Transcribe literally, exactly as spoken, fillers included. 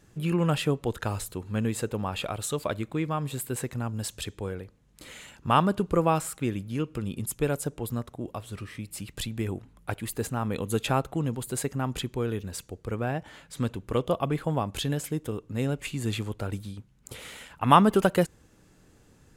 dílu našeho podcastu. Jmenuji se Tomáš Arsov a děkuji vám, že jste se k nám dnes připojili. Máme tu pro vás skvělý díl plný inspirace, poznatků a vzrušujících příběhů. Ať už jste s námi od začátku, nebo jste se k nám připojili dnes poprvé, jsme tu proto, abychom vám přinesli to nejlepší ze života lidí. A máme tu také